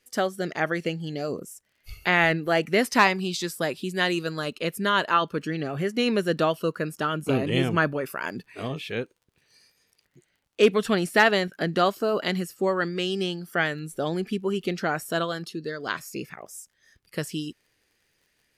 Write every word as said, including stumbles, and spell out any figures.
tells them everything he knows. And like this time he's just like, he's not even like, it's not Al Padrino. His name is Adolfo Constanza, oh, and damn. He's my boyfriend. Oh, shit. April twenty-seventh, Adolfo and his four remaining friends, the only people he can trust, settle into their last safe house because he